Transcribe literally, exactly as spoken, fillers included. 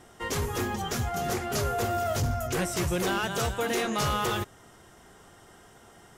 नसीबना चोपड़े मां